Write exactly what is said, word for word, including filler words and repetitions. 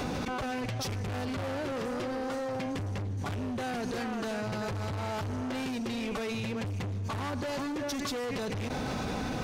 పక్షికలో అండదండ అన్ని నీవై ఆదరించు చేదతి